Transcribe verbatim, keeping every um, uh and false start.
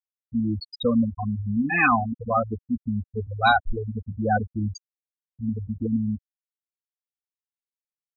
He's showing them on now a lot of the teachings for the last year, the Beatitudes in the beginning.